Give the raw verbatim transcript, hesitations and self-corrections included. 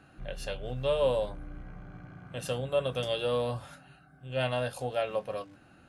El segundo... El segundo no tengo yo ganas de jugarlo pro.